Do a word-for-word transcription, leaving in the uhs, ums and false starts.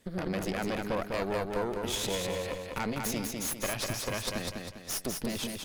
medzi Amerikou a Európou, že Amici strašne, strašne stupne